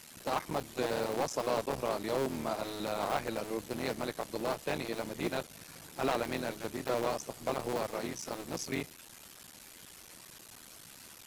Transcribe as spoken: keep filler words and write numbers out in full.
أحمد، وصل ظهر اليوم العاهل الأردني الملك عبد الله الثاني إلى مدينة العلمين الجديدة، واستقبله الرئيس المصري